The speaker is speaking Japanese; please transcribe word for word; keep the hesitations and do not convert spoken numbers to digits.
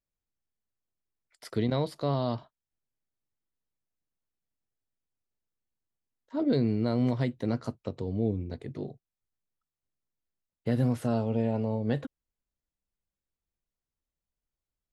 作り直すか。多分何も入ってなかったと思うんだけど。いやでもさ、俺あの、メタ